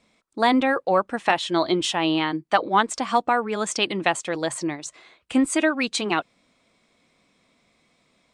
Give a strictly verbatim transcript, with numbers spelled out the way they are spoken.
lender, or professional in Cheyenne that wants to help our real estate investor listeners, consider reaching out.